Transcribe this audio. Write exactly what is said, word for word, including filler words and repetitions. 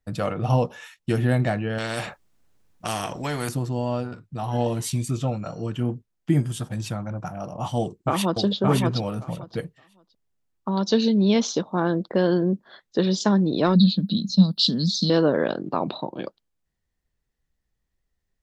交流，然后有些人感觉啊、畏畏缩缩，然后心思重的，我就并不是很喜欢跟他打交道，然后然后就我是我也跟我的朋友对。哦，就是你也喜欢跟就是像你一样就是比较直接的人当朋友。